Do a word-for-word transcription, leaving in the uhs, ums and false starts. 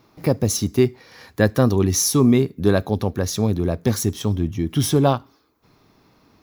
capacité d'atteindre les sommets de la contemplation et de la perception de Dieu. Tout cela